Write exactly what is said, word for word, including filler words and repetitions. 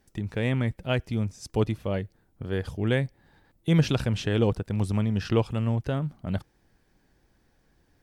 טים קיימת, אייטיונס, ספוטיפיי וכו'. אם יש לכם שאלות, אתם מוזמנים לשלוח לנו אותם. אנחנו